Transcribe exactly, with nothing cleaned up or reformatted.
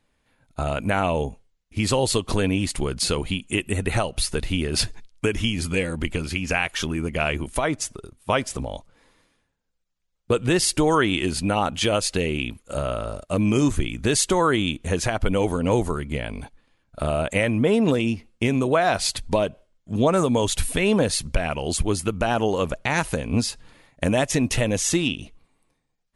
Uh, now, he's also Clint Eastwood, so he it, it helps that he is that he's there because he's actually the guy who fights the, fights them all. But this story is not just a uh, a movie. This story has happened over and over again, uh, and mainly in the West. But one of the most famous battles was the Battle of Athens, and that's in Tennessee.